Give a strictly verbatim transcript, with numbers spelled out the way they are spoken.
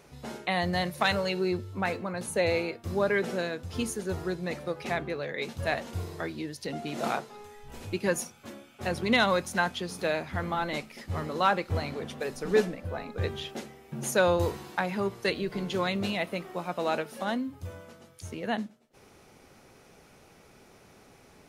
And then finally, we might want to say, what are the pieces of rhythmic vocabulary that are used in bebop? Because as we know, it's not just a harmonic or melodic language, but it's a rhythmic language. So I hope that you can join me. I think we'll have a lot of fun. See you then.